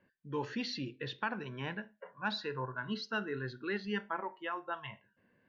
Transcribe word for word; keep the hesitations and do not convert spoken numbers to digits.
D'ofici espardenyer, va ser organista de l'església parroquial d'Amer.